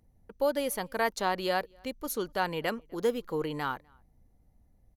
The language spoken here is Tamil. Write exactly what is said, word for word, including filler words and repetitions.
தற்போதைய சங்கராச்சாரியார் திப்பு சுல்தானிடம் உதவி கோரினார்.